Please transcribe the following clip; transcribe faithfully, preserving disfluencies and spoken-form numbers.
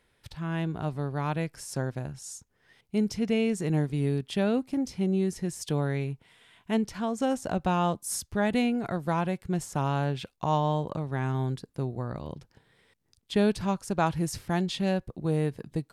time of erotic service. In today's interview, Joe continues his story and tells us about spreading erotic massage all around the world. Joe talks about his friendship with the